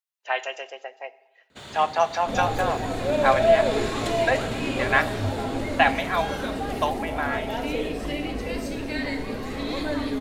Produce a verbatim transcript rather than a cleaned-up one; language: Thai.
ใช่ใช่ใช่ใช่ใช่ใช่ชอบชอบชอบชอบชอบเอาอันเนี้ยเฮ้ยเดี๋ยวนะแต่ไม่เอาโต๊ะไม้ไม้